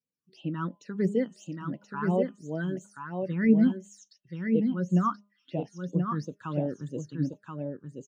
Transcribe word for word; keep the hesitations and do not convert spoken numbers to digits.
came out to resist. Came out the crowd to resist. Was the crowd very was mixed. Very it mixed. Was not just it was workers not of color resisting of color resisting.